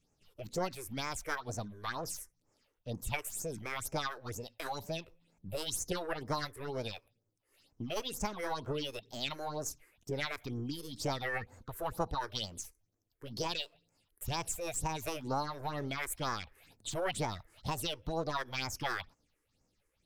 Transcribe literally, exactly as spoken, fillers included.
If Georgia's mascot was a mouse and Texas's mascot was an elephant, they still would have gone through with it. Maybe it's time we all agree that animals do not have to meet each other before football games. We get it. Texas has a Longhorn mascot. Georgia has a Bulldog mascot.